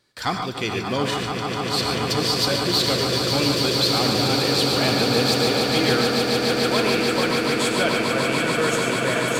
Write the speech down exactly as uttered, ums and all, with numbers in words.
Complicated motion. Scientists have discovered that coin flips are not as random as they appear. The twenty twenty study by the University of